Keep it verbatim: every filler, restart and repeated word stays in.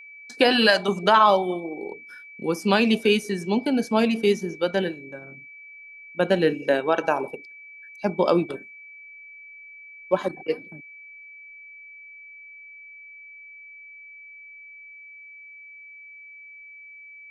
اشكال ضفدعه و... وسمايلي فيسز. ممكن سمايلي فيسز بدل ال... بدل الورده على فكره. تحبه قوي برضه. واحد جدا.